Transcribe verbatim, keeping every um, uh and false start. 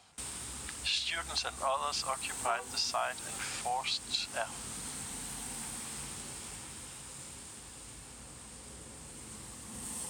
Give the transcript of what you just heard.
Students and others occupied the site and forced... Ja.